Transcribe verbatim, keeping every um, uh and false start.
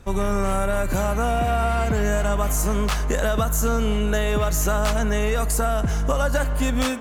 Bugünlere kadar yere batsın, yere batsın. Ne varsa ne yoksa olacak gibi.